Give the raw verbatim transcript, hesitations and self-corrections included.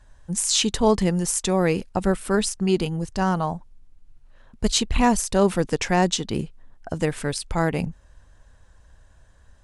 She told him the story of her first meeting with Donal, but she passed over the tragedy of their first parting.